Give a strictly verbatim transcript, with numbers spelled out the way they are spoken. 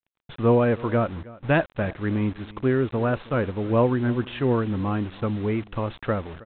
though I have forgotten. That fact remains as clear as the last sight of a well-remembered shore in the mind of some wave-tossed traveler.